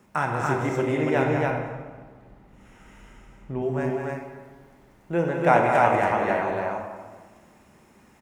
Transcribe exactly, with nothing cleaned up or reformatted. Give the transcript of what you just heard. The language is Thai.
อ่านหนังสือพิมพ์วันนี้หรือยังยังรู้ไหมเรื่องนั้นกลายเป็นข่าวใหญ่แล้ว